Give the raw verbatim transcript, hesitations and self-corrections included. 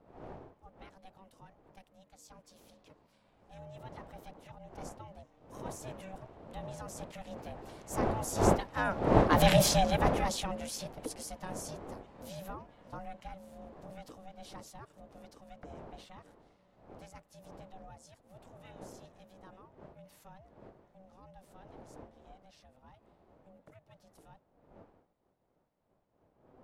opère des contrôles techniques, scientifiques. Et au niveau de la préfecture, nous testons des procédures de mise en sécurité. Ça consiste, un, à vérifier l'évacuation du site, puisque c'est un site vivant dans lequel vous pouvez trouver des chasseurs, vous pouvez trouver des pêcheurs, des activités de loisirs. Vous trouvez aussi, évidemment, une faune, une grande faune, des sangliers, des chevreuils, une plus petite faune.